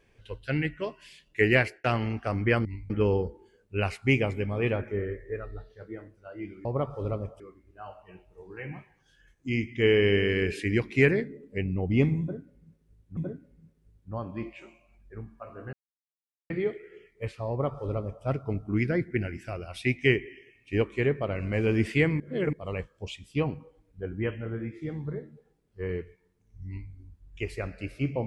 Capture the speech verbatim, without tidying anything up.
Estos técnicos que ya están cambiando las vigas de madera que eran las que habían traído y obras, podrán estar eliminados el problema y que, si Dios quiere, en noviembre, no han dicho, en un par de meses, esas obras podrán estar concluidas y finalizadas. Así que, si Dios quiere, para el mes de diciembre, para la exposición del viernes de diciembre, eh, que se anticipa